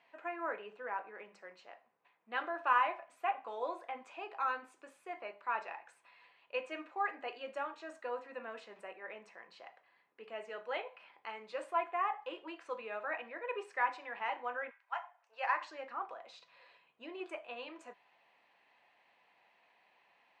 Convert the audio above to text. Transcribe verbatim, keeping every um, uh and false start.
a priority throughout your internship. Number five, set goals and take on specific projects. It's important that you don't just go through the motions at your internship, because you'll blink, and just like that, eight weeks will be over, and you're going to be scratching your head wondering what you actually accomplished. You need to aim to